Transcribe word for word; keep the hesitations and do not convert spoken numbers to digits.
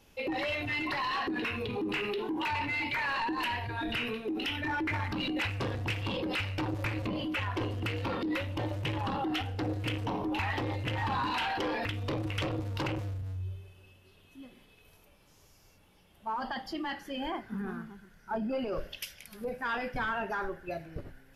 बहुत अच्छी मैक्सी है। हाँ। और ये लो, ये साढ़े चार हजार रुपया दिए।